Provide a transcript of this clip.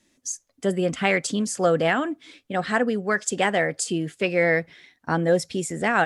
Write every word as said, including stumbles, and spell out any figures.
does the entire team slow down? You know, how do we work together to figure um, those pieces out?